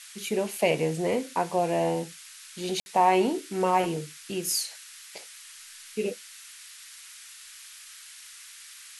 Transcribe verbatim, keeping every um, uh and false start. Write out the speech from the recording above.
Tu tirou férias, né? Agora a gente tá em maio. Isso. Tirou-